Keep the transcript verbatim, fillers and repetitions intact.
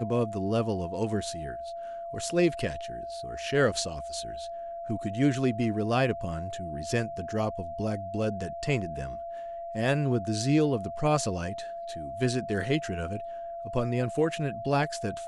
above the level of overseers, or slave catchers, or sheriff's officers, who could usually be relied upon to resent the drop of black blood that tainted them, and, with the zeal of the proselyte, to visit their hatred of it upon the unfortunate blacks that